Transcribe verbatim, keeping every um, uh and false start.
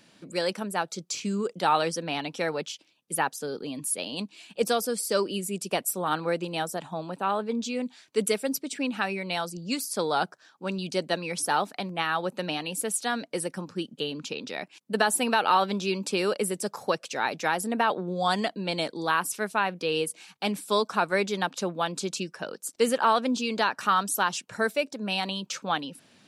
It really comes out to two dollars a manicure, which is absolutely insane. It's also so easy to get salon-worthy nails at home with Olive and June. The difference between how your nails used to look when you did them yourself and now with the Mani system is a complete game changer. The best thing about Olive and June too is it's a quick dry. Dries in about one minute, lasts for five days, and full coverage in up to one to two coats. Visit olive and june dot com slash perfect mani twenty.